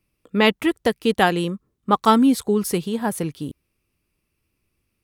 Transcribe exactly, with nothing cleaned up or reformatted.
Matric تک کی تعلیم مقامی اسکول سے ہی حاصل کی۔